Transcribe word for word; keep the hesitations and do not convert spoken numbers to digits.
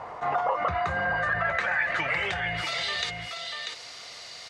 Back to